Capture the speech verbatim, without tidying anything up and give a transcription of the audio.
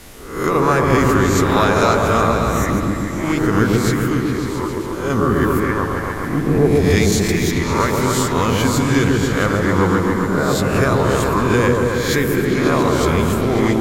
Go to my page supply dot com. Weak emergency food kits. Hamburger. Eggs, tasty breakfast, lunches, and dinners. Averaging over some calories per day. Save fifty dollars on each four-week